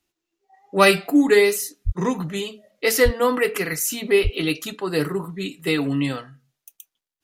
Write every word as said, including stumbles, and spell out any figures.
Guaycurúes Rugby es el nombre que recibe el equipo de rugby de Unión.